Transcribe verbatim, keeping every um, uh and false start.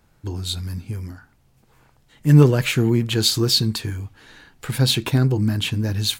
and humor. In the lecture we've just listened to, Professor Campbell mentioned that his